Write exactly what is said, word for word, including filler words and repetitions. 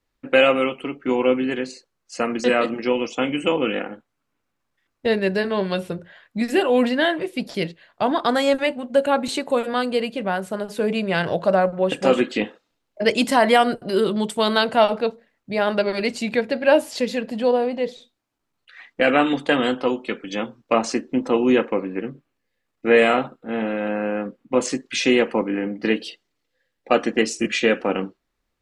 Beraber oturup yoğurabiliriz. Sen bize yardımcı olursan güzel olur yani. Ya neden olmasın? Güzel, orijinal bir fikir. Ama ana yemek mutlaka bir şey koyman gerekir. Ben sana söyleyeyim yani, o kadar E boş boş. tabii ki. Ya da İtalyan ı, mutfağından kalkıp bir anda böyle çiğ köfte biraz şaşırtıcı olabilir. Ya ben muhtemelen tavuk yapacağım. Bahsettiğin tavuğu yapabilirim. Veya eee, basit bir şey yapabilirim. Direkt patatesli bir şey yaparım.